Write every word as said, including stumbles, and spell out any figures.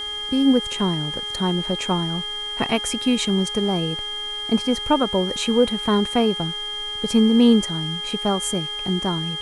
Being with child at the time of her trial, her execution was delayed, and it is probable that she would have found favour, but in the meantime she fell sick and died.